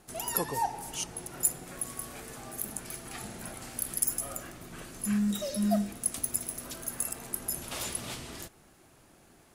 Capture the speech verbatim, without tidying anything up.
Coco. Mm-hmm.